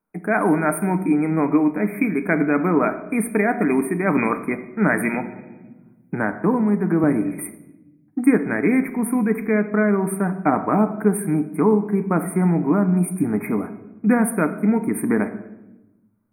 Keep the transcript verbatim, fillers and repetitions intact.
Кау нас муки немного утащили, когда была, и спрятали у себя в норке на зиму. На то мы договорились. Дед на речку с удочкой отправился, а бабка с метелкой по всем углам мести начала. Да остатки муки собирать.